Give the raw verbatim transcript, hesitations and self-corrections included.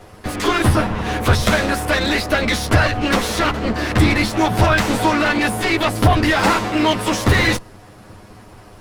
Größe, verschwendest dein Licht an Gestalten im Schatten, die dich nur wollten, solange sie was von dir hatten. Und so steh ich